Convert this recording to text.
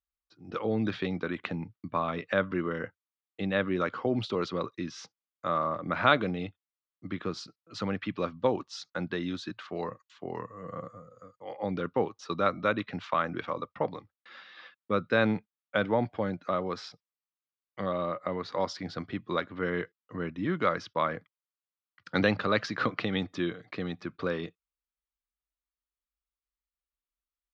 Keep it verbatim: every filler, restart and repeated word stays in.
the only thing that you can buy everywhere in every like home store as well is uh, mahogany, because so many people have boats and they use it for for uh, on their boat, so that that you can find without a problem. But then at one point I was uh, I was asking some people like, where where do you guys buy? And then Calexico came into came into play.